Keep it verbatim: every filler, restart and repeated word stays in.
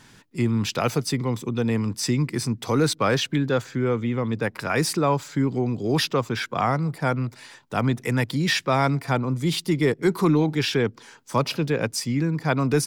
im Stahlverzinkungsunternehmen Zink ist ein tolles Beispiel dafür, wie man mit der Kreislaufführung Rohstoffe sparen kann, damit Energie sparen kann und wichtige ökologische Fortschritte erzielen kann. Und das